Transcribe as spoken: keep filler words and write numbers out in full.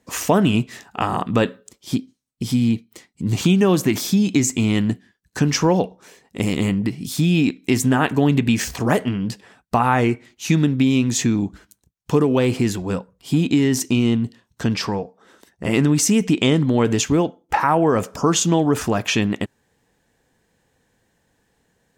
funny, uh, but he he he knows that he is in control, and he is not going to be threatened by human beings who put away his will. He is in control. And we see at the end more this real power of personal reflection.